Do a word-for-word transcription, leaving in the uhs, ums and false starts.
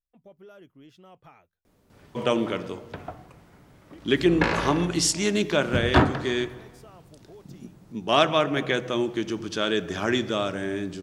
popular recreational park. Lockdown कर दो, लेकिन हम इसलिए नहीं कर रहे क्योंकि बार बार मैं कहता हूं कि जो बेचारे दिहाड़ीदार हैं, जो